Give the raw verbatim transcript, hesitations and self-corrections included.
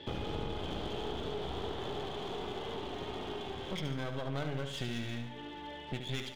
Je me mets à voir mal, là c'est... c'est